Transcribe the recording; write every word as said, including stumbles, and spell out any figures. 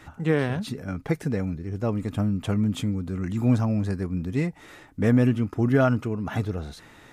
예. 팩트 내용들이. 그러다 보니까 전 젊은 친구들을 이공삼공 세대 분들이 매매를 좀 보류하는 쪽으로 많이 돌아섰어요.